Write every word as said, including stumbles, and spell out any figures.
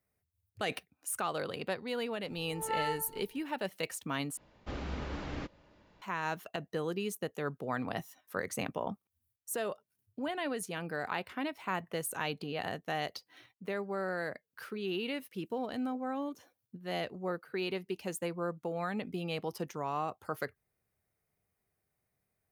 like scholarly, but really what it means is if you have a fixed mindset, have abilities that they're born with, for example. So when I was younger, I kind of had this idea that there were creative people in the world that were creative because they were born being able to draw perfect.